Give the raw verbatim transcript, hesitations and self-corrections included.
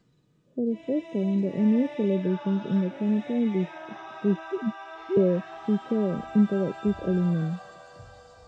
For the first time, the annual celebrations in the Chinatown district were feature interactive elements.